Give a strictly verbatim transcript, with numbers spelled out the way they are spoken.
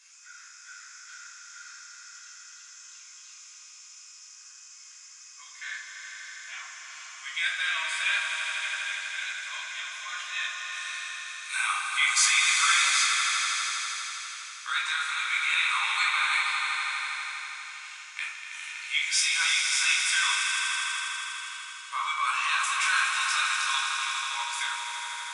Okay. Now, we got that all set. Everything's good. It's all camouflaged in. Now, you can see the grass right there from the beginning all the way back. And you can see how you can see through it. Probably about half the track looks like it's open. You can walk through.